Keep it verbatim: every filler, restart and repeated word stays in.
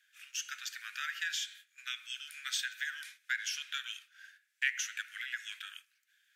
τους καταστηματάρχες να μπορούν να σερβίρουν περισσότερο έξω και πολύ λιγότερο.